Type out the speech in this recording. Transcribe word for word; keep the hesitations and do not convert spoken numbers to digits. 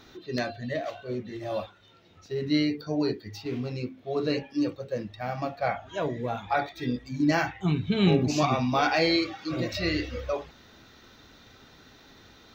fina-finai akwai da yawa, sai dai kawai ka ce mini ko zan iya kwatanta maka yawa acting ɗina ko kuma amma ai in ka ce